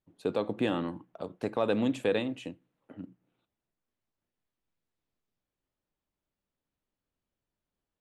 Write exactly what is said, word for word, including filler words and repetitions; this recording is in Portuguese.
Você toca o piano. O teclado é muito diferente?